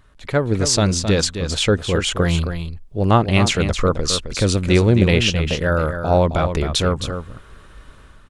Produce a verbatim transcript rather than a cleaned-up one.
To cover the sun's disk with a circular screen will not answer the purpose because of the illumination of the error all about the observer.